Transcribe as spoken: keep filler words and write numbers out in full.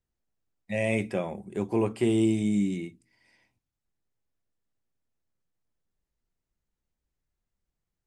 É, então, eu coloquei.